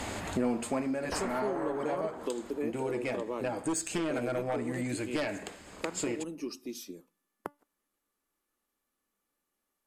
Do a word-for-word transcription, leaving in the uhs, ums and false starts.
you know, in twenty minutes, an hour or whatever, and do it again. Now, this can I'm going to want to reuse again. So you